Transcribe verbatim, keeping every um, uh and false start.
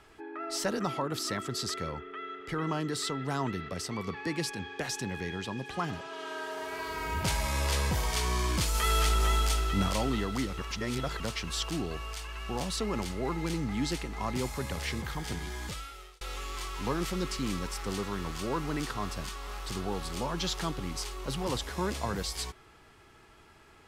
Set in the heart of San Francisco, Piramind is surrounded by some of the biggest and best innovators on the planet. Not only are we a production school, we're also an award-winning music and audio production company. Learn from the team that's delivering award-winning content to the world's largest companies, as well as current artists